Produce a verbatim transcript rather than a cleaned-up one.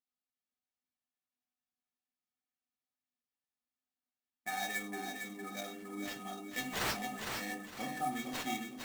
Cara, eu, eu jogava um jogo chamado Pokemon, é totalmente